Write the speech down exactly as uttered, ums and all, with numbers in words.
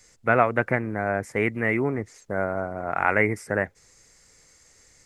بلعه ده كان آه، سيدنا يونس آه، عليه السلام.